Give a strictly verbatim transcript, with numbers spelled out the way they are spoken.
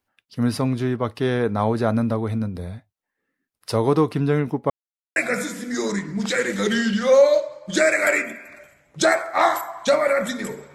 김일성주의밖에 나오지 않는다고 했는데 적어도 김정일 국방